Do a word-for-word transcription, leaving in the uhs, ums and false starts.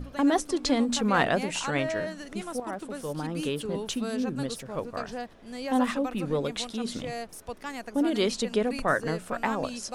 I must attend to my other stranger before I fulfill my engagement to you, Mister Hogarth, and I hope you will excuse me. When it is to get a partner for Alice,